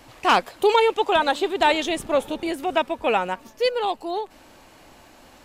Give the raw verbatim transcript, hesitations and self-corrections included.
Tak, tu mają po kolana, się wydaje, że jest prosto, jest woda po kolana. W tym roku